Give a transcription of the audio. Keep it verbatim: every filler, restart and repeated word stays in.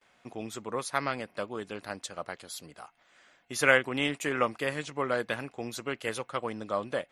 공습으로 사망했다고 이들 단체가 밝혔습니다. 이스라엘군이 일주일 넘게 헤즈볼라에 대한 공습을 계속하고 있는 가운데